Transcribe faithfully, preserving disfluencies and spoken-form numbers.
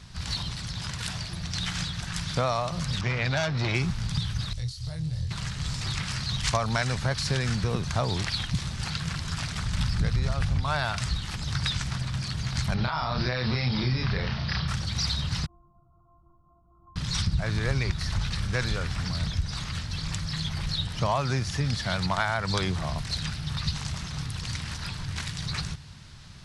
So the energy expended for manufacturing those houses, that is also Maya. And now they are being visited as relics. That is also Maya. So all these things are Maya or Vaibhava.